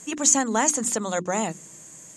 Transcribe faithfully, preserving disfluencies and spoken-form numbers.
fifty percent less than similar brands.